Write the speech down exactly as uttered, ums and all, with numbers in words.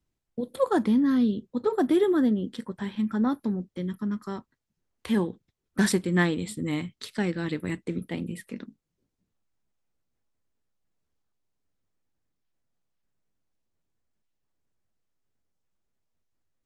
音が出ない、音が出るまでに結構大変かなと思って、なかなか手を出せてないですね。機会があればやってみたいんですけど。